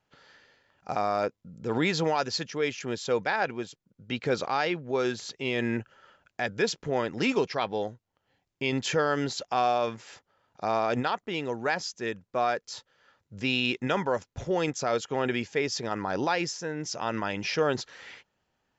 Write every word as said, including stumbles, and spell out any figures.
Uh, the reason why the situation was so bad was because I was in, at this point, legal trouble in terms of uh, not being arrested, but the number of points I was going to be facing on my license, on my insurance.